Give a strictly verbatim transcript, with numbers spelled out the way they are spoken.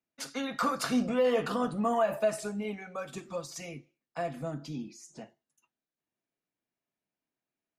Il contribuait grandement à façonner le mode de pensée adventiste.